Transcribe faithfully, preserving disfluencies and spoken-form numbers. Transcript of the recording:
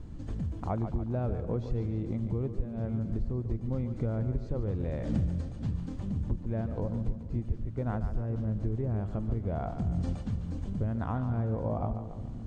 cali gudlaabe oo sheegay in goriddan dhisay degmooyinka Hirshabelle Puntland oo intii ganacsiga maandooriyaha khamriga baan caanayo oo